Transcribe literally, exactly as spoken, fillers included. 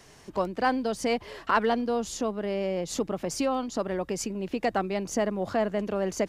encontrándose, hablando sobre su profesión, sobre lo que significa también ser mujer dentro del sector.